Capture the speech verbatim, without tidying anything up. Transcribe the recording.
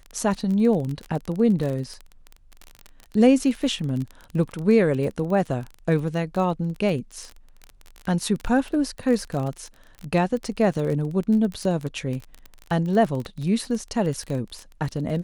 sat and yawned at the windows. Lazy fishermen looked wearily at the weather over their garden gates, and superfluous coastguards gathered together in a wooden observatory and levelled useless telescopes at an empty